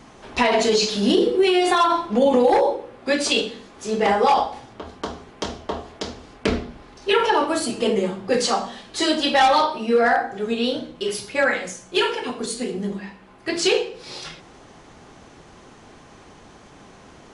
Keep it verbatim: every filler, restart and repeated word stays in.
발전시키기 위해서 뭐로? 그렇지? develop. 이렇게 바꿀 수 있겠네요. 그쵸? To develop your reading experience. 이렇게 바꿀 수도 있는 거야. 그치?